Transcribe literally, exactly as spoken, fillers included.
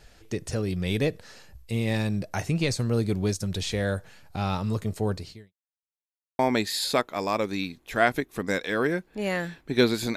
it till he made it. And I think he has some really good wisdom to share. Uh, I'm looking forward to hearing. May suck a lot of the traffic from that area. Yeah. Because it's an